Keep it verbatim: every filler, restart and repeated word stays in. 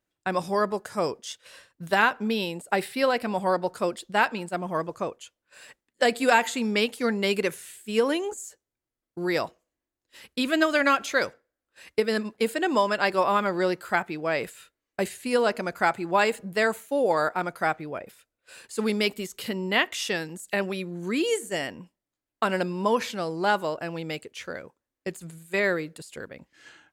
I'm a horrible coach. That means I feel like I'm a horrible coach. That means I'm a horrible coach. Like you actually make your negative feelings real, even though they're not true. If in, if in a moment I go, oh, I'm a really crappy wife, I feel like I'm a crappy wife, therefore I'm a crappy wife. So we make these connections and we reason on an emotional level and we make it true. It's very disturbing.